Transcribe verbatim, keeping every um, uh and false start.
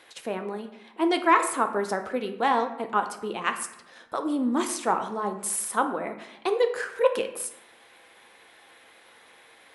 family, and the grasshoppers are pretty well and ought to be asked, but we must draw a line somewhere, and the crickets.